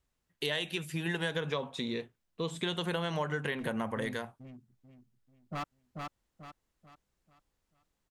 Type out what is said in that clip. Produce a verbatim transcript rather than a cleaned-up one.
AI की field में अगर जॉब चाहिए तो उसके लिए तो फिर हमें मॉडल ट्रेन करना हम्म पड़ेगा। हम्म हम्म हम्म, हाँ